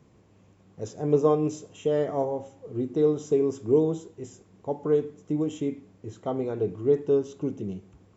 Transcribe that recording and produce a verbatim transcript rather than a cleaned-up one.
as Amazon's share of retail sales grows its corporate stewardship is coming under greater scrutiny